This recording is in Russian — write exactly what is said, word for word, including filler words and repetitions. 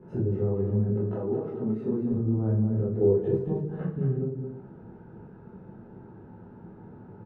содержал элементы того, что мы сегодня называем миротворчеством.